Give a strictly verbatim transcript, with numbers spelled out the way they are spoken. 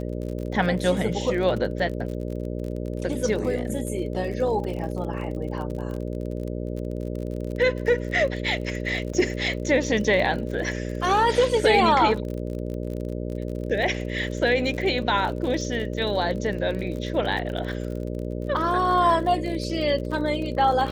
他们就很虚弱的在等等救援。你怎么会用自己的肉给他做了海龟汤吧？就就是这样子啊，就是这样。所以你可以对，所以你可以把故事就完整的捋出来了。啊，那就是他们遇到了